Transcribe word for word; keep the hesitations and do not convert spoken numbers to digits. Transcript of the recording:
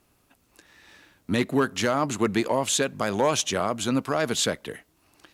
Make-work jobs would be offset by lost jobs in the private sector.